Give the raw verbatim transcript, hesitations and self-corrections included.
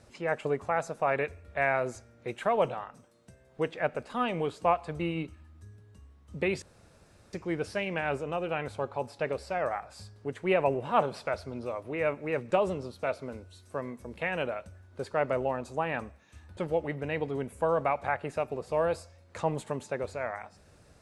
He actually classified it as a troodon, which at the time was thought to be basically the same as another dinosaur called Stegoceras, which we have a lot of specimens of. We have, we have dozens of specimens from, from Canada described by Lawrence Lamb. Much of what we've been able to infer about Pachycephalosaurus comes from Stegoceras.